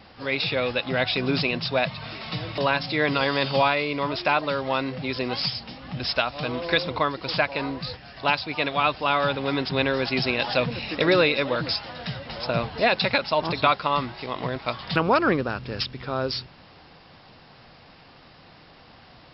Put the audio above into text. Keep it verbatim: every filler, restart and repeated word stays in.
ratio that you're actually losing in sweat. Last year in Ironman Hawaii, Norman Stadler won using this this stuff, and Chris McCormick was second. Last weekend at Wildflower, the women's winner was using it, so it really, it works. So yeah, check out saltstick dot com awesome. if you want more info. And I'm wondering about this because